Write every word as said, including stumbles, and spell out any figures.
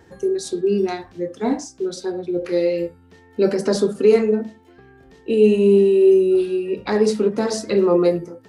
tiene su vida detrás, no sabes lo que, lo que está sufriendo, y a disfrutar el momento.